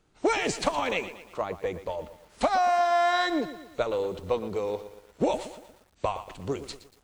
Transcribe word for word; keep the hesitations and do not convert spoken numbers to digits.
Where's Tiny? cried Big Bob. Fang! bellowed Bungo. Woof! barked Brute.